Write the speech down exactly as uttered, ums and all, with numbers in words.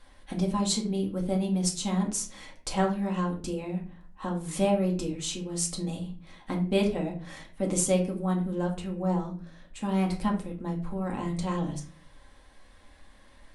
And if I should meet with any mischance, tell her how dear, how very dear she was to me, and bid her, for the sake of one who loved her well, try and comfort my poor Aunt Alice.